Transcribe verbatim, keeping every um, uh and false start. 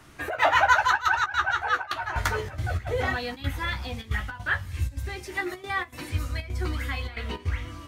La mayonesa en la papa. Estoy chica media, me he hecho mi highlight.